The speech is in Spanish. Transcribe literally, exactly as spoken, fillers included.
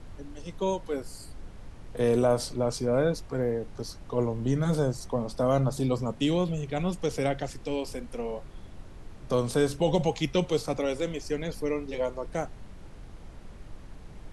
En México, pues, eh, las, las ciudades pre- pues, colombinas, es cuando estaban así los nativos mexicanos, pues era casi todo centro. Entonces, poco a poquito, pues a través de misiones fueron llegando acá.